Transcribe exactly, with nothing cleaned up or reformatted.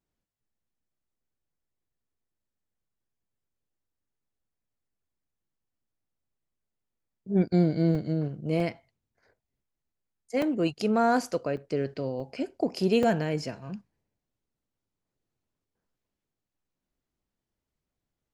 うんうんうんうん、ね。全部行きますとか言ってると、結構キリがないじゃん。